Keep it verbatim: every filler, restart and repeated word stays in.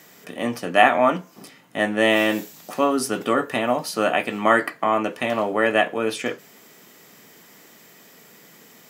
into that one, and then close the door panel so that I can mark on the panel where that weather strip